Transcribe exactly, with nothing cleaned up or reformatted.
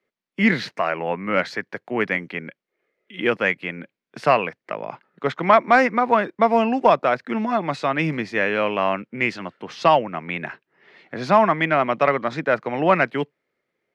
irstailu on myös sitten kuitenkin jotenkin sallittavaa. Koska mä, mä, mä, voin, mä voin luvata, että kyllä maailmassa on ihmisiä, joilla on niin sanottu sauna minä. Ja se sauna minällä mä tarkoitan sitä, että kun mä luen näitä juttuja,